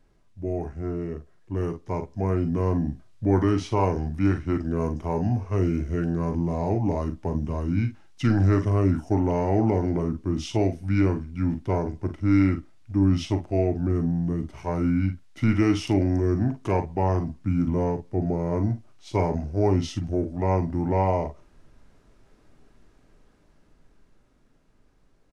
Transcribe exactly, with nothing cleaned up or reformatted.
บ่แห่และตัดไม้นั้นบ่ได้สร้างเวียกเฮ็ดงานทำให้แรงงานลาวหลายปานใดจึงเฮ็ดให้คนลาวหลั่งไหลไปซอกเวียกอยู่ต่างประเทศโดยเฉพาะแม่นในไทยที่ได้ส่งเงินกลับบ้านปีละประมาณสามร้อยสิบหกล้านดอลลาร์